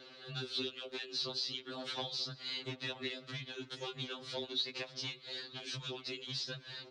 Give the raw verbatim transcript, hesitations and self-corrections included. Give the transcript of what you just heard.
Une zone urbaine sensible en France et permet à plus de trois mille enfants de ces quartiers de jouer au tennis.